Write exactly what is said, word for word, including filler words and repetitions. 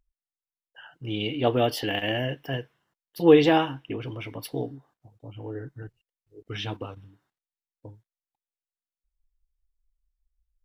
你要不要起来再做一下？有什么什么错误？当时我忍忍，我不是下班的吗？嗯